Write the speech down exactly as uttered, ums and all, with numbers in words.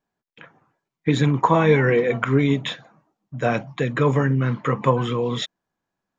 His inquiry agreed that the government proposals